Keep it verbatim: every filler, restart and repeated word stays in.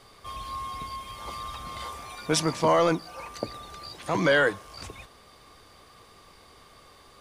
Miss McFarland, I'm married.